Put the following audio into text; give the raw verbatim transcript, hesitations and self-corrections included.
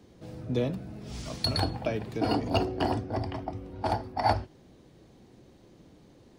Then अपना tight करेंगे।